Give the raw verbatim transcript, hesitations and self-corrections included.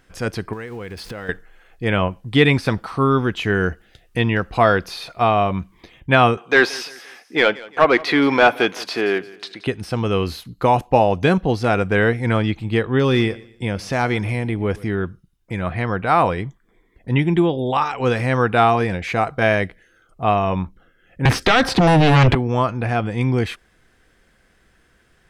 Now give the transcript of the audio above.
So that's a great way to start, you know, getting some curvature in your parts. Um, now there's, you know, probably two methods to, to getting some of those golf ball dimples out of there. You know, you can get really, you know, savvy and handy with your, you know, hammer dolly, and you can do a lot with a hammer dolly and a shot bag. Um, and it starts to move you into wanting to have the English